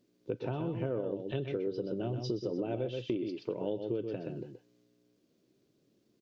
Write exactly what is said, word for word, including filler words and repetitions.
The town herald enters and announces a lavish feast for all to attend.